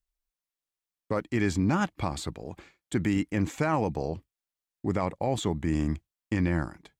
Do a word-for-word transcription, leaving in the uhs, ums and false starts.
But it is not possible to be infallible without also being inerrant.